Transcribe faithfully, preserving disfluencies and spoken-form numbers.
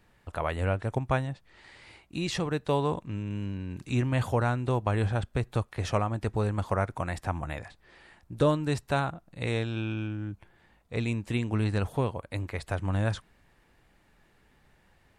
al caballero al que acompañas, y sobre todo mmm, ir mejorando varios aspectos que solamente puedes mejorar con estas monedas. ¿Dónde está el, el intríngulis del juego? En que estas monedas